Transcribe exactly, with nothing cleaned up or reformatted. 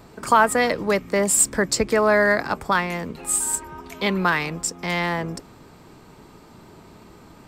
Closet with this particular appliance in mind, and